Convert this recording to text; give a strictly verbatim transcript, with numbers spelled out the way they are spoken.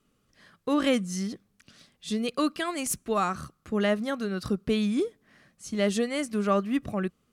aurait dit « Je n'ai aucun espoir pour l'avenir de notre pays si la jeunesse d'aujourd'hui prend le